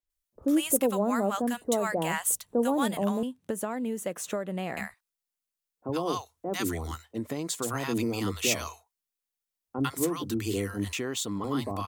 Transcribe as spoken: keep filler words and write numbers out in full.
Please, Please give a warm welcome, welcome to our guest, the, the one and only Bizarre News Extraordinaire. Hello, Hello everyone, and thanks for, for having, having me on the show. show. I'm, I'm thrilled to be here and share some mind-boggling